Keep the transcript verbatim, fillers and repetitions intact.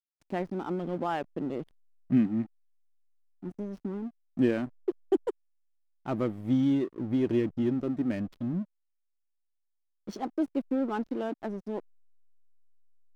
vielleicht eine andere Vibe, finde ich. Mhm. Was ist das, ne? Ja. Aber wie, wie reagieren dann die Menschen? Ich habe das Gefühl, manche Leute, also so,